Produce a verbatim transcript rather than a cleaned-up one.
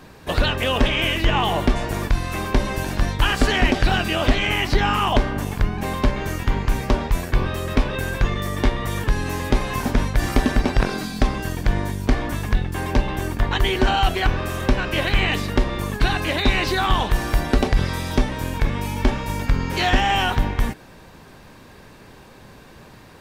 Clap your hands, y'all. I said clap your hands, y'all. I need love, y'all. Clap your hands. Clap your hands, y'all. Yeah.